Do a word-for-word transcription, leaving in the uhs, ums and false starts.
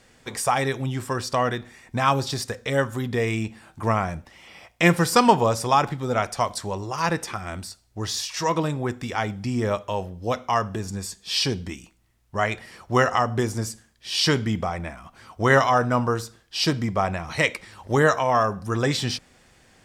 excited when you first started. Now it's just the everyday grind. And for some of us, a lot of people that I talk to, a lot of times we're struggling with the idea of what our business should be, right? Where our business should be by now, where our numbers should be by now. Heck, where our relationship